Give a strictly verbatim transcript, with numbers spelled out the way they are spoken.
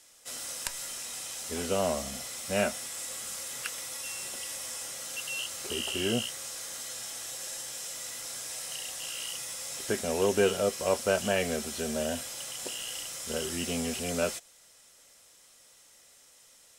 It is on. Now, K two. It's picking a little bit up off that magnet that's in there. That reading you're seeing, that's